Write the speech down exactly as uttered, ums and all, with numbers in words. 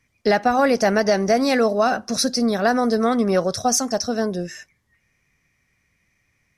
La parole est à Madame Danielle Auroi, pour soutenir l'amendement numéro trois cent quatre-vingt-deux.